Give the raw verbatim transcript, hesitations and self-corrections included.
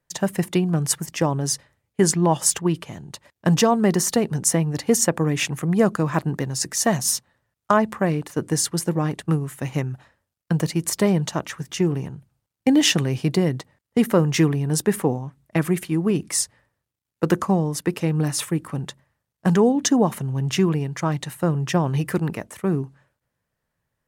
her fifteen months with John as his lost weekend, and John made a statement saying that his separation from Yoko hadn't been a success. I prayed that this was the right move for him, and that he'd stay in touch with Julian. Initially he did. He phoned Julian as before, every few weeks. But the calls became less frequent, and all too often when Julian tried to phone John he couldn't get through.